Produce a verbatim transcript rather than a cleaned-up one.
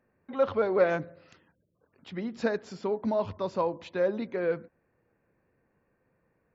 Weil, äh, die Schweiz hat es so gemacht, dass auch Bestellungen